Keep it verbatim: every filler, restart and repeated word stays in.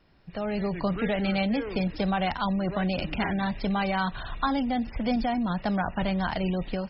တော်ရီကိုကွန်ပျူတာအနေနဲ့နှစ်စဉ်ကျင်းပတဲ့အောင်မေပေါ်နေ့အခမ်းအနားကျင်းပရာအာလင်တန်စစ်တင်ချိုင်းမှာသမ္မတဘိုင်ဒန်ကအဲဒီလိုပြော